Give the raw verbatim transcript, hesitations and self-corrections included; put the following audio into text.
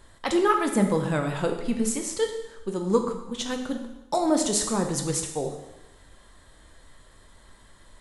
I do not resemble her, I hope, he persisted, with a look which I could almost describe as wistful.